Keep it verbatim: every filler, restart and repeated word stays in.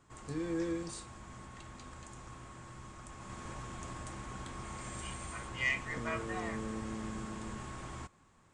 This. I'd be angry about that.